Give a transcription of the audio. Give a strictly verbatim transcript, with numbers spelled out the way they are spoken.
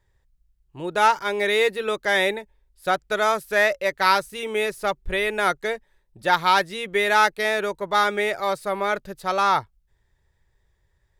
मुदा अङ्ग्रेजलोकनि सत्रह सय एकासीमे सफ्रेनक जहाजी बेड़ाकेँ रोकबामे असमर्थ छलाह।